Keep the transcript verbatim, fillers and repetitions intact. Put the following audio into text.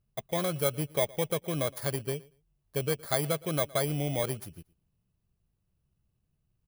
ଆପଣ ଯଦି କପଟକୁ ନ ଛାଡ଼ିବେ ତେବେ ଖାଇବାକୁ ନ ପାଇ ମୁଁ ମରିଯିବି।